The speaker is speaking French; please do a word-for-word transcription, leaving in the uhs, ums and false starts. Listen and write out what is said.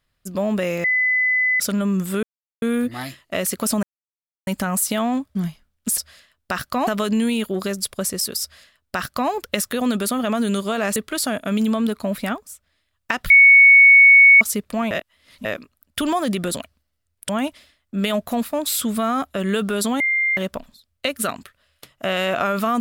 bon, ben, personne-là me veut, ouais. euh, c'est quoi son intention? Ouais. Par contre, ça va nuire au reste du processus. Par contre, est-ce qu'on a besoin vraiment d'une relation? C'est plus un, un minimum de confiance. Après ces points, euh, euh, tout le monde a des besoins, ouais, mais on confond souvent euh, le besoin et la réponse. Exemple, euh, un vendeur